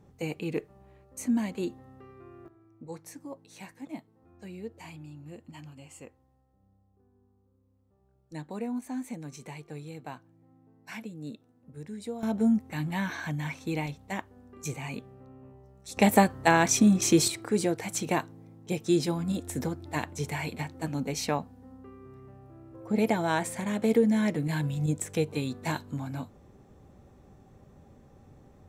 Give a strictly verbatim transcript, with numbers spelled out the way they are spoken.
っている。つまり没後ひゃくねんというタイミングなのです。ナポレオンさんせいの時代といえば、パリにブルジョア文化が花開いた時代。着飾った紳士淑女たちが劇場に集った時代だったのでしょう。これらはサラ・ベルナールが身につけていたもの。